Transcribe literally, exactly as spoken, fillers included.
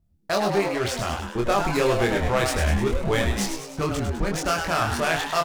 Elevate your style without the elevated price tag with Quince. Go to quince dot com slash up.